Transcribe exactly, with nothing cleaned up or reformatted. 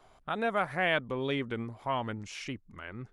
I never had believed in harming sheepmen.